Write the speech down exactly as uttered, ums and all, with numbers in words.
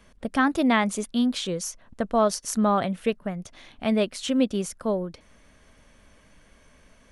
The countenance is anxious, the pulse small and frequent, and the extremities cold.